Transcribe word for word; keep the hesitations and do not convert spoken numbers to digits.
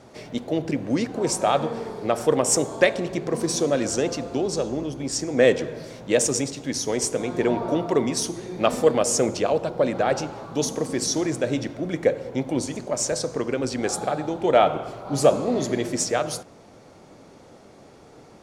e contribuir com o Estado na formação técnica e profissionalizante dos alunos do ensino médio. E essas instituições também terão um compromisso na formação de alta qualidade dos professores da rede pública, inclusive com acesso a programas de mestrado e doutorado. Os alunos beneficiados